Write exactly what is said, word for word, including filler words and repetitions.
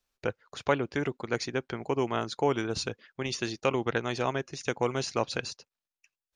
kus paljud tüdrukud läksid õppima kodumajanduskoolidesse, unistasid talupere naise ametist ja kolmest lapsest.